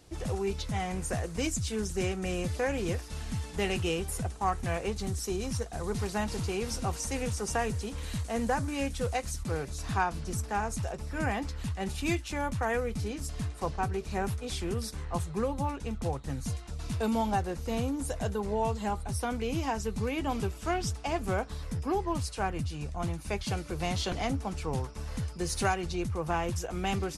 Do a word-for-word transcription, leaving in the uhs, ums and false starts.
which ends this Tuesday, May thirtieth. Delegates, partner agencies, representatives of civil society, and W H O experts have discussed current and future priorities for public health issues of global importance. Among other things, the World Health Assembly has agreed on the first ever global strategy on infection prevention and control. The strategy provides member